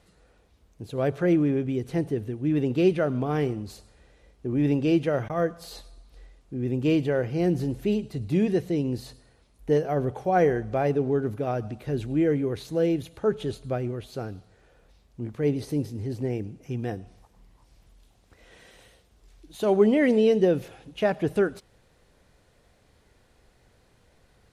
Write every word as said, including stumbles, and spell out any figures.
And so I pray we would be attentive, that we would engage our minds, that we would engage our hearts, we would engage our hands and feet to do the things that are required by the Word of God, because we are your slaves purchased by your Son. We pray these things in His name. Amen. So we're nearing the end of chapter thirteen.